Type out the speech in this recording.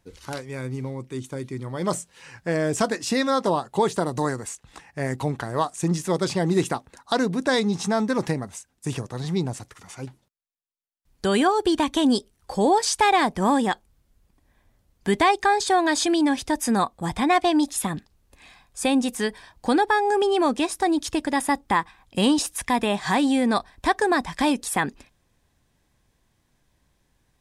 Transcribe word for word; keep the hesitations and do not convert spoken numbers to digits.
はい、見守っていきたいというふうに思います。えー、さて シーエム の後はこうしたらどうよです。えー、今回は先日私が見てきたある舞台にちなんでのテーマです。ぜひお楽しみになさってください。土曜日だけにこうしたらどうよ。舞台鑑賞が趣味の一つの渡辺美希さん。先日この番組にもゲストに来てくださった演出家で俳優の宅間孝之さん。